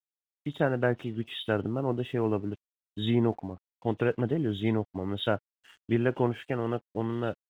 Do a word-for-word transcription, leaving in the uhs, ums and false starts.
Bir tane belki güç isterdim ben. O da şey olabilir. Zihin okuma. Kontrol etme değil de zihin okuma. Mesela biriyle konuşurken ona onunla